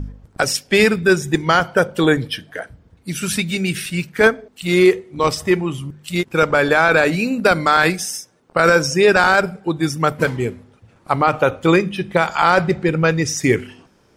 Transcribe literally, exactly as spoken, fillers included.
as perdas de Mata Atlântica. Isso significa que nós temos que trabalhar ainda mais para zerar o desmatamento. A Mata Atlântica há de permanecer.